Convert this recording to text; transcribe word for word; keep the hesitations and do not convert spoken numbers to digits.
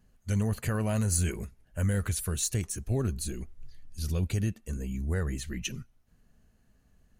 The North Carolina Zoo, America's first state-supported zoo, is located in the Uwharries region.